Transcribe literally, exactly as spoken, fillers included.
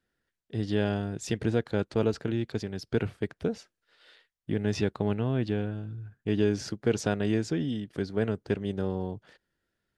Ella siempre sacaba todas las calificaciones perfectas y uno decía, como no, ella, ella es súper sana y eso, y pues bueno, terminó,